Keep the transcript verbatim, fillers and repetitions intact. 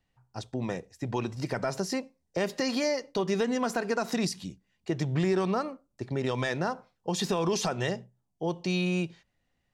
ας πούμε, στην πολιτική κατάσταση, έφταιγε το ότι δεν είμαστε αρκετά θρήσκοι. Και την πλήρωναν τεκμηριωμένα όσοι θεωρούσαν ότι